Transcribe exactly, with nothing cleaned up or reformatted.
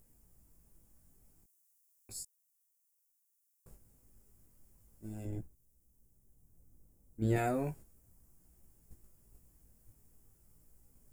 Eh, miau.